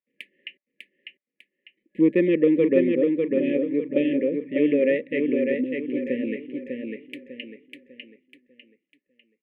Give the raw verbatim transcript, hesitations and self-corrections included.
Puothe madongo dongo dongo dongo bando yudore e gwenge mag Kitale.